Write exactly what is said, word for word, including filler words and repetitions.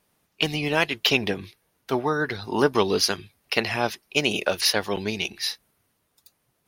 In the United Kingdom, the word "liberalism" can have any of several meanings.